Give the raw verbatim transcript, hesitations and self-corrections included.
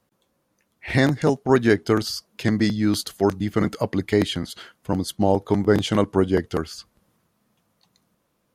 Handheld projectors can be used for different applications, from small conventional projectors.